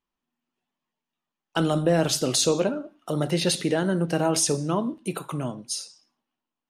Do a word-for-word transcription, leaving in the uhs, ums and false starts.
En l'anvers del sobre, el mateix aspirant anotarà el seu nom i cognoms.